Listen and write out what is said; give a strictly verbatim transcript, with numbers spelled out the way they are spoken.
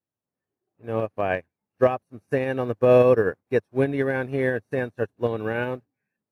You know, if I drop some sand on the boat or it gets windy around here and sand starts blowing around,